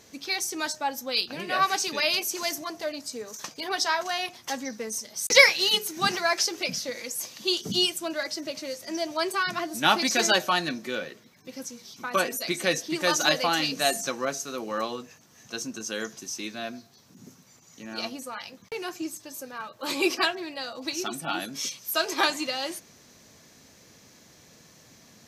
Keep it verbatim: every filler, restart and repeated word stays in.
He cares too much about his weight. You don't know how much he weighs? He weighs one thirty-two. You know how much I weigh? None of your business. Victor eats One Direction pictures. He eats One Direction pictures. And then one time I had this Not picture. Not because I find them good. Because he finds but them sexy. because he because I find that the rest of the world doesn't deserve to see them. You know? Yeah, he's lying. I don't know if he spits them out. Like, I don't even know. But sometimes. Sometimes he does.